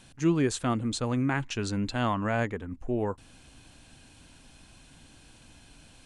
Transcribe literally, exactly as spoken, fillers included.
Julius found him selling matches in town, ragged and poor.